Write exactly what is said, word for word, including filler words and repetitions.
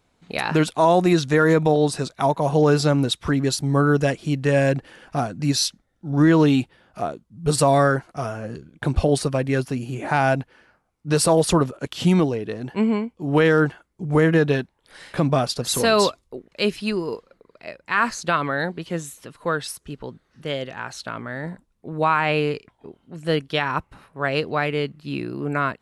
Yeah. There's all these variables, his alcoholism, this previous murder that he did, uh, these really uh, bizarre, uh, compulsive ideas that he had. This all sort of accumulated. Mm-hmm. Where where did it combust of sorts? So if you ask Dahmer, because of course people did ask Dahmer, why the gap, right? Why did you not